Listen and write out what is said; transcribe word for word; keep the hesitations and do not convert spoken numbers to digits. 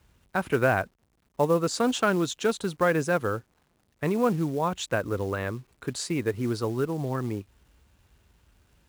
After that, although the sunshine was just as bright as ever, anyone who watched that little lamb could see that he was a little more meek.